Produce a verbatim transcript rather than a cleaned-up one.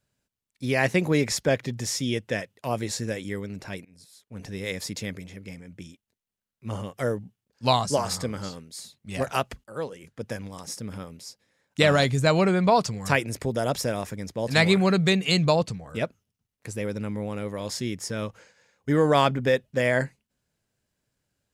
Yeah, I think we expected to see it that obviously that year when the Titans went to the A F C Championship game and beat Mahomes or lost lost to Mahomes. To Mahomes. Yeah. We're up early, but then lost to Mahomes. Yeah, um, right, because that would have been Baltimore. Titans pulled that upset off against Baltimore. And that game would have been in Baltimore. Yep, because they were the number one overall seed. So we were robbed a bit there.